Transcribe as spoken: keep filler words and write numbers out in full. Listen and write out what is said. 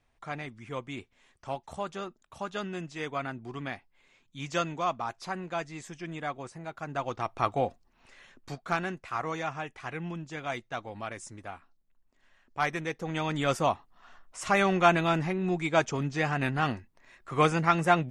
북한의 위협이 더 커져, 커졌는지에 관한 물음에 이전과 마찬가지 수준이라고 생각한다고 답하고 북한은 다뤄야 할 다른 문제가 있다고 말했습니다. 바이든 대통령은 이어서 사용 가능한 핵무기가 존재하는 한 그것은 항상